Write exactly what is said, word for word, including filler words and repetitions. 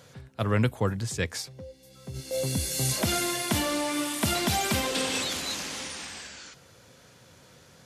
at around a quarter to six.